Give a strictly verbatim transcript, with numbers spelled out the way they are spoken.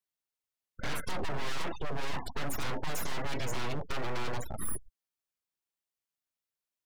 After the war, he worked on sample survey design and analysis.